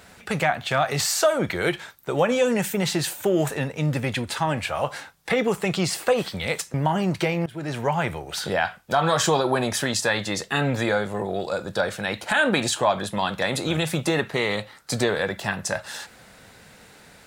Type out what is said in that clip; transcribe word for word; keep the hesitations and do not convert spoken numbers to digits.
Pogačar is so good that when he only finishes fourth in an individual time trial, people think he's faking it, mind games with his rivals. Yeah, I'm not sure that winning three stages and the overall at the Dauphiné can be described as mind games, even if he did appear to do it at a canter.